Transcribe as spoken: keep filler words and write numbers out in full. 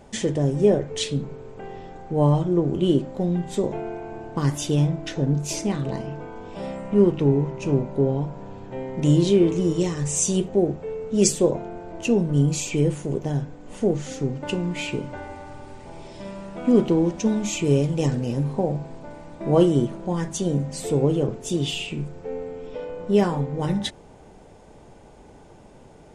是的热情。我努力工作，把钱存下来，入读祖国尼日利亚西部一所著名学府的附属中学。入读中学两年后，我已花尽所有积蓄，要完成